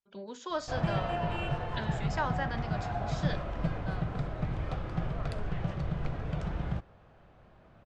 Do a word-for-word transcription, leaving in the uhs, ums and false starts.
读硕士的呃学校在的那个城市，嗯。